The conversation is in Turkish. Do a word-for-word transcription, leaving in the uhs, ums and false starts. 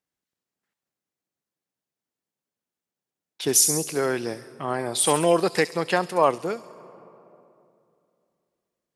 Kesinlikle öyle. Aynen. Sonra orada Teknokent vardı.